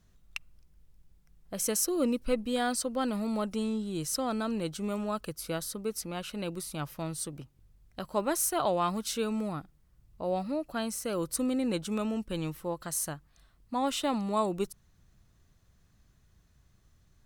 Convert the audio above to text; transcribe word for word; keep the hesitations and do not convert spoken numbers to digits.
Ɛsɛ sɛ onipa biara nso bɔ ne ho mmɔden yie sɛ ɔnam n'adwuma mu akatua so betumi ahwɛ n'abusuafo nso bi. Ɛkɔba sɛ ɔwɔ ahokyerɛ mu a, ɔwɔ ho kwan sɛ otumi ne n'adwuma mu mpanyimfo kasa ma ɔhwɛ mmoa obetumi